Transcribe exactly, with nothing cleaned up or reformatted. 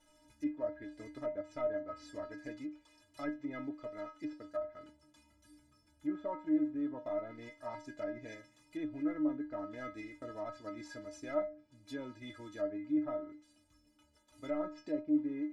ਇੱਕ ਵਾਰ ਫਿਰ ਤੋਂ ਤੁਹਾਡਾ ਸਾਰਿਆਂ ਦਾ ਸਵਾਗਤ ਹੈ ਜੀ। ਅੱਜ ਦੀਆਂ ਮੁੱਖ ਖਬਰਾਂ ਇਸ ਪ੍ਰਕਾਰ ਹਨ। ਨਿਊ ਸਾਊਥ ਵੇਲਜ਼ ਦੇ ਵਪਾਰਾਂ ਨੇ ਆਸ ਜਤਾਈ ਹੈ ਕਿ ਹੁਨਰਮੰਦ ਕਾਮਿਆਂ ਦੇ ਪ੍ਰਵਾਸ ਵਾਲੀ ਸਮੱਸਿਆ ਜਲਦ ਹੀ ਹੋ ਜਾਵੇਗੀ ਹੱਲ। ਬ੍ਰਾਂਚ ਸਟੈਕਿੰਗ ਦੇ